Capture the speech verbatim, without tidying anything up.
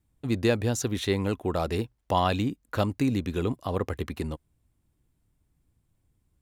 വിദ്യാഭ്യാസ വിഷയങ്ങൾ കൂടാതെ പാലി, ഖംതി ലിപികളും അവർ പഠിപ്പിക്കുന്നു.